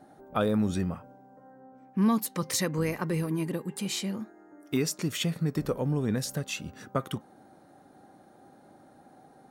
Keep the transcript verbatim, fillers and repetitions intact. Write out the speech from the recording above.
A je mu zima. Moc potřebuje, aby ho někdo utěšil. Jestli všechny tyto omluvy nestačí, pak tu